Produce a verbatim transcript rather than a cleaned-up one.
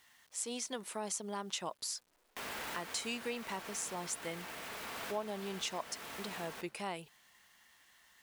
Season and fry some lamb chops. Add two green peppers sliced thin, one onion chopped and a herb bouquet.